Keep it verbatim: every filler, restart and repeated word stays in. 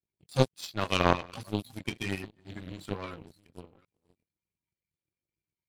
キャッチしながら活動を続けている印象があるんですけど。